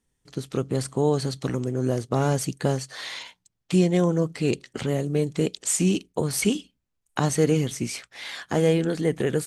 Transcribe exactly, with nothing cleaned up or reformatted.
tus propias cosas, por lo menos las básicas. Tiene uno que realmente sí o sí hacer ejercicio. Allá hay unos letreros